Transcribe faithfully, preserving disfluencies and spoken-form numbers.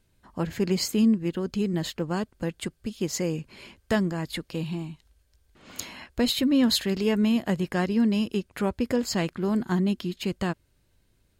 और फिलिस्तीन विरोधी नस्लवाद पर चुप्पी से तंग आ चुके हैं। पश्चिमी ऑस्ट्रेलिया में अधिकारियों ने एक ट्रॉपिकल साइक्लोन आने की चेतावनी